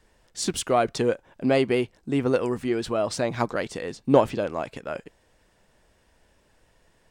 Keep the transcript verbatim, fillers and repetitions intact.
subscribe to it, and maybe leave a little review as well saying how great it is. Not if you don't like it though.